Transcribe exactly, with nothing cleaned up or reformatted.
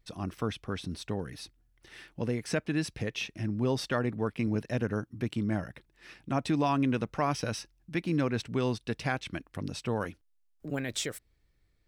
on first-person stories. Well, they accepted his pitch, and Will started working with editor Vicki Merrick. Not too long into the process, Vicki noticed Will's detachment from the story. When it's your